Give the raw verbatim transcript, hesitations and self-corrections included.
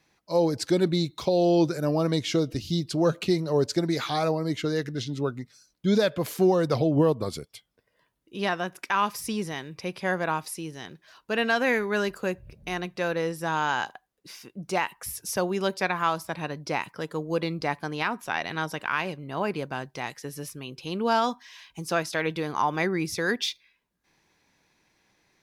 oh, it's going to be cold and I want to make sure that the heat's working, or it's going to be hot, I want to make sure the air conditioning's working. Do that before the whole world does it. Yeah, that's off season. Take care of it off season. But another really quick anecdote is uh, f- decks. So we looked at a house that had a deck, like a wooden deck on the outside. And I was like, I have no idea about decks. Is this maintained well? And so I started doing all my research.